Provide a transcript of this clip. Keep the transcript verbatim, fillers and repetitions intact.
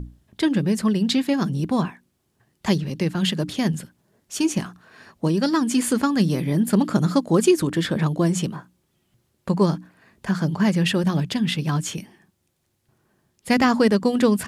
正准备从林芝飞往尼泊尔，他以为对方是个骗子，心想我一个浪迹四方的野人，怎么可能和国际组织扯上关系嘛？不过他很快就收到了正式邀请。在大会的公众